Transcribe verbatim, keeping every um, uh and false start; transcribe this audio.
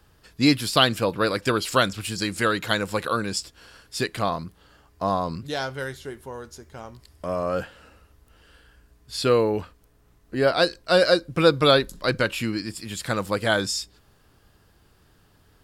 The Age of Seinfeld, right? Like there was Friends, which is a very kind of like earnest sitcom. Um, yeah, very straightforward sitcom. Uh, so, yeah, I, I, I but but I, I bet you it, it just kind of like has